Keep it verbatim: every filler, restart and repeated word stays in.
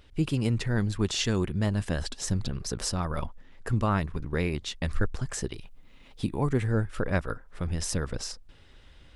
speaking in terms which showed manifest symptoms of sorrow, combined with rage and perplexity. He ordered her forever from his service.